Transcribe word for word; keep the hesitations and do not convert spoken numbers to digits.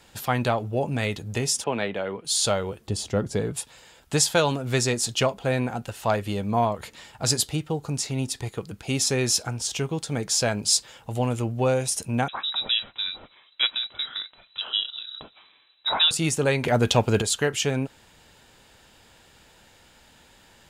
Find out what made this tornado so destructive. This film visits Joplin at the five-year mark, as its people continue to pick up the pieces and struggle to make sense of one of the worst natural... Use the link at the top of the description.